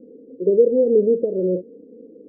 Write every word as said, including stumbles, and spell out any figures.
Gobernu militarren